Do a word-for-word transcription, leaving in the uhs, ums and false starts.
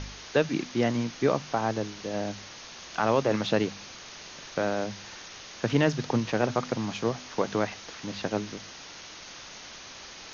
ده بي يعني بيقف على ال- على وضع المشاريع. ف ففي ناس بتكون شغالة في أكتر من مشروع في وقت واحد، في ناس شغالة